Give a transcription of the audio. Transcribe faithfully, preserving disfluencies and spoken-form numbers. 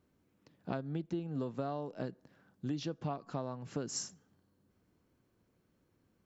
I'm meeting Lovell at Leisure Park Kallang first.